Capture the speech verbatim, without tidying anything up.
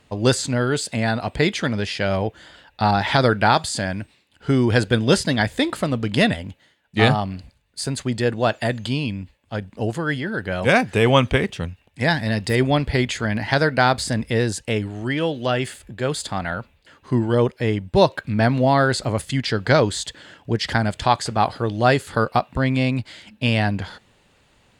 listeners and a patron of the show, uh, Heather Dobson, who has been listening, I think, from the beginning. Yeah. Um, since we did, what, Ed Gein uh, over a year ago. Yeah, day one patron. Yeah, and a day one patron. Heather Dobson is a real-life ghost hunter who wrote a book, Memoirs of a Future Ghost, which kind of talks about her life, her upbringing, and